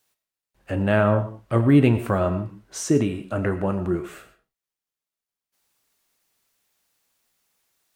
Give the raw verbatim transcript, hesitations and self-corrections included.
And now, a reading from City Under One Roof.